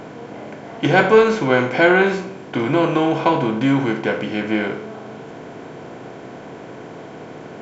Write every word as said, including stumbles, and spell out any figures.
It happens when parents do not know how to deal with their behavior.